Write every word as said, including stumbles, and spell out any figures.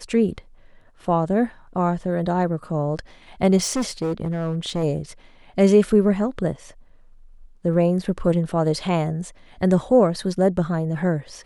street. Father, Arthur, and I were called, and assisted in our own chaise, as if we were helpless. The reins were put in Father's hands, and the horse was led behind the hearse.